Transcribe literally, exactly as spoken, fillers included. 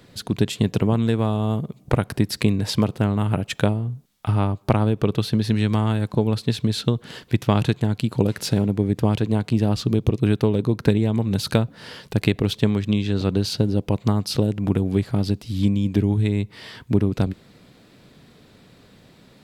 skutečně trvanlivá, prakticky nesmrtelná hračka a právě proto si myslím, že má jako vlastně smysl vytvářet nějaký kolekce, jo, nebo vytvářet nějaký zásoby, protože to Lego, který já mám dneska, tak je prostě možný, že za deset, za patnáct let budou vycházet jiný druhy, budou tam